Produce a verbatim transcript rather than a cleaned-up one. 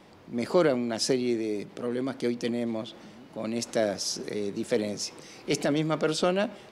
mejora una serie de problemas que hoy tenemos con estas eh, diferencias. Esta misma persona